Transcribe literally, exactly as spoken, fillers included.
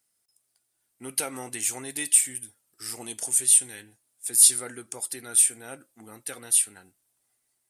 Notamment des journées d'études, journées professionnelles, festivals de portée nationale ou internationale.